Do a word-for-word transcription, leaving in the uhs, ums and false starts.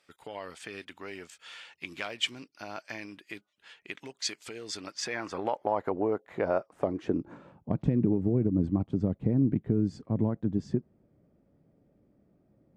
require a fair degree of engagement, uh, and it it looks, it feels, and it sounds a lot like a work uh, function. I tend to avoid them as much as I can because I'd like to just sit